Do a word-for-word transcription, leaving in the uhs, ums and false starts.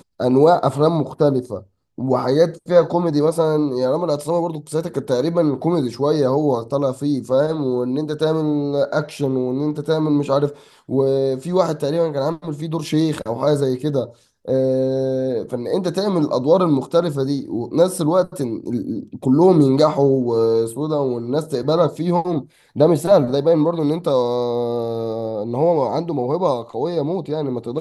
انواع افلام مختلفه وحاجات فيها كوميدي مثلا. يعني رامي الاعتصامي برضو ساعتها كانت تقريبا كوميدي شويه هو طالع فيه، فاهم؟ وان انت تعمل اكشن وان انت تعمل مش عارف. وفي واحد تقريبا كان عامل فيه دور شيخ او حاجه زي كده. آه، فان انت تعمل الادوار المختلفه دي وفي نفس الوقت إن ال- ال- كلهم ينجحوا وسودا والناس تقبلك فيهم، ده مش سهل. ده يبين برضو ان انت آه، ان هو عنده موهبه قويه موت يعني، ما تقدرش